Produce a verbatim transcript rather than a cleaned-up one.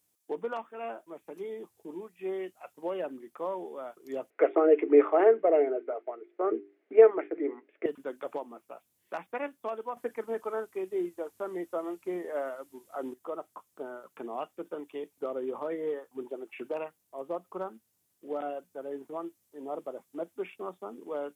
و بالاخره مسئله خروج اتباع امریکا و یا کسانی که میخواهند برایند از افغانستان یه مسئله که در گپا مسئله در طرف طالبان فکر میکنن که اجازه میتونن که امریکا را قناعت بدن که دارایی های منجمد شده را آزاد کنن و در این زمان اینا را به رسمیت بشناسن و